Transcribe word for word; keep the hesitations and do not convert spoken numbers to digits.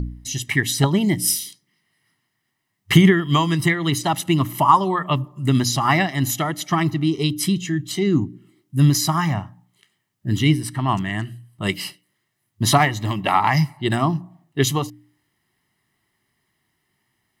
It's just pure silliness. Peter momentarily stops being a follower of the Messiah and starts trying to be a teacher to the Messiah. And Jesus, come on, man. Like, Messiahs don't die, you know? They're supposed to